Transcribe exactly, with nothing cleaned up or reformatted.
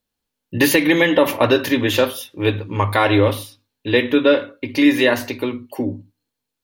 Disagreement of other three bishops with Makarios led to the ecclesiastical coup.